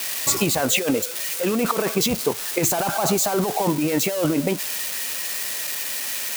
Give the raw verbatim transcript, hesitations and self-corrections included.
y sanciones. El único requisito, estará paz y salvo con vigencia dos mil veinte.